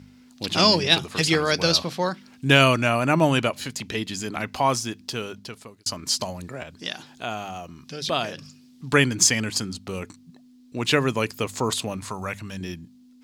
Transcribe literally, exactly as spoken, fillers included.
Which oh, yeah. Have you read well. those before? No, no. And I'm only about fifty pages in. I paused it to, to focus on Stalingrad. Yeah. Um, those but are good. Brandon Sanderson's book, whichever like the first one for recommended